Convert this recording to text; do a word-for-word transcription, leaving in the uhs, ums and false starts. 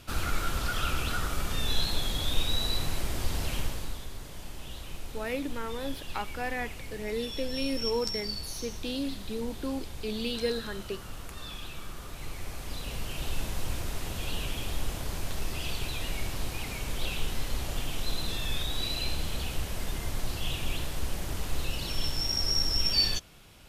Wild mammals occur at relatively low densities due to illegal hunting.